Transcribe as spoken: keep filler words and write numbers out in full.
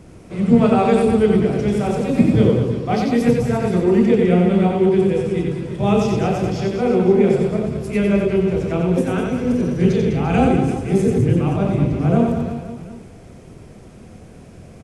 იბრუნვა აღესრულებინა ჩვენს ასე თითქოს მაშინ ესეთი სახის როლიკები არ უნდა გამოვიდეს ეს კი თვალში დაცვის შექმნა როგორი ასე ვთქვათ წიანდადებითაც გამოდის ანტიკრისტების ბეჭედი არ არის ესეთი მე მაპატიეთ მაგრამ